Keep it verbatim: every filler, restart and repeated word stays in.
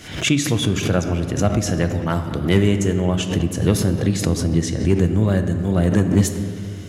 Číslo si už teraz môžete zapísať, ako náhodou neviete, nula štyridsaťosem, tristoosemdesiatjeden, nula jeden, nula jeden. Dnes